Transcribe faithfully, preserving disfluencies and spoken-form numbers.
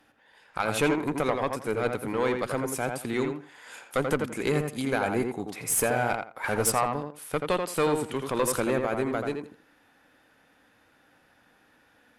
علشان انت لو حاطط الهدف ان هو يبقى خمس ساعات في اليوم، فانت بتلاقيها تقيلة عليك وبتحسها حاجة صعبة، فبتقعد تسوف وتقول خلاص خليها بعدين بعدين.